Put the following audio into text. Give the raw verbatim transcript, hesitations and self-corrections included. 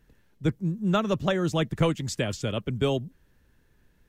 the none of the players like the coaching staff setup, and Bill